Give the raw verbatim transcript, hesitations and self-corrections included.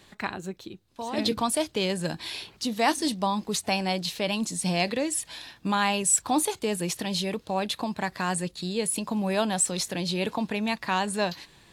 casa aqui. Pode, certo? Com certeza. Diversos bancos têm, né, diferentes regras, mas com certeza estrangeiro pode comprar casa aqui, assim como eu, né, sou estrangeiro, comprei minha casa